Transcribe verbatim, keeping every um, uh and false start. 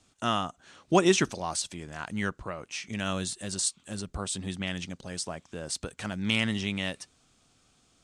Uh, what is your philosophy of that and your approach, you know, as, as a, as a person who's managing a place like this, but kind of managing it